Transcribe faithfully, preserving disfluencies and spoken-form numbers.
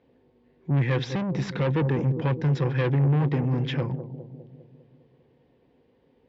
We have since discovered the importance of having more than one child.